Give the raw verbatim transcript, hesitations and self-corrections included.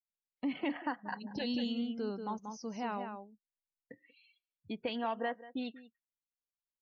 Muito lindo, nossa, surreal. E tem obras que